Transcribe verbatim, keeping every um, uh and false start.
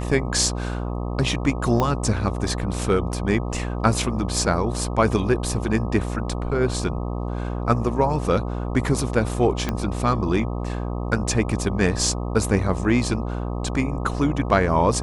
Methinks I should be glad to have this confirmed to me, as from themselves, by the lips of an indifferent person, and the rather because of their fortunes and family, and take it amiss, as they have reason, to be included by ours